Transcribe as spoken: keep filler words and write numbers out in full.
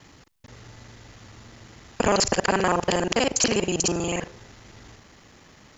просто канал тнт телевидение